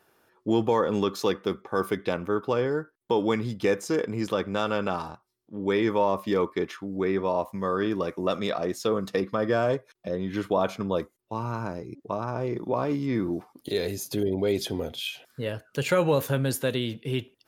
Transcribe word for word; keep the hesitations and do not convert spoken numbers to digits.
Will Barton looks like the perfect Denver player, but when he gets it and he's like, nah, nah, nah, wave off Jokic, wave off Murray, like, let me I S O and take my guy, and you're just watching him like, why? Why? Why you? Yeah, he's doing way too much. Yeah, the trouble with him is that he, he